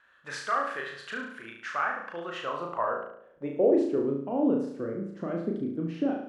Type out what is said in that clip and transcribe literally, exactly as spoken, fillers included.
The starfish's tube feet try to pull the shells apart. The oyster, with all its strength, tries to keep them shut.